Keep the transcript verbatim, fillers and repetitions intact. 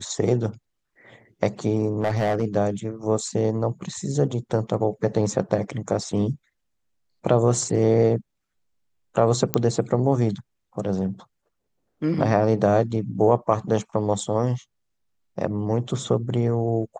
cedo, é que na realidade você não precisa de tanta competência técnica assim para você para você poder ser promovido, por exemplo. Na Uhum. realidade, boa parte das promoções é muito sobre o